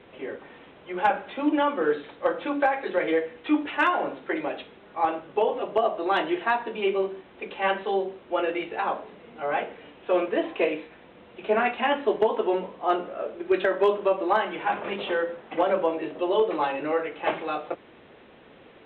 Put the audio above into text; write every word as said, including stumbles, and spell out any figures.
here. You have two numbers, or two factors right here, two pounds pretty much, on both above the line. You have to be able to cancel one of these out, all right? So in this case, you cannot cancel both of them, on, uh, which are both above the line. You have to make sure one of them is below the line in order to cancel out some.